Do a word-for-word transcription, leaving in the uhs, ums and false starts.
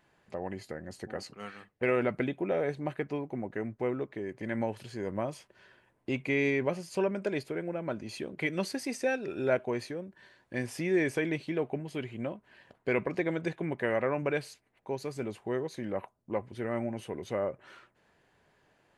protagonista en este caso. Claro. Pero la película es más que todo como que un pueblo que tiene monstruos y demás. Y que basa solamente la historia en una maldición. Que no sé si sea la cohesión en sí de Silent Hill o cómo se originó. Pero prácticamente es como que agarraron varias cosas de los juegos y las las pusieron en uno solo. O sea,